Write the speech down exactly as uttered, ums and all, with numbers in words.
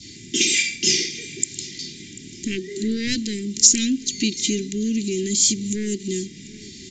Погода в Санкт-Петербурге на сегодня.